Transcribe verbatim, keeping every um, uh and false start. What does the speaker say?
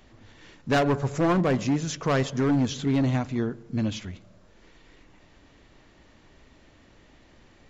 that were performed by Jesus Christ during his three and a half year ministry.